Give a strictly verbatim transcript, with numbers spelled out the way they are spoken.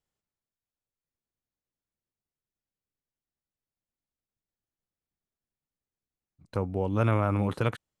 طب والله انا انا ما قلتلكش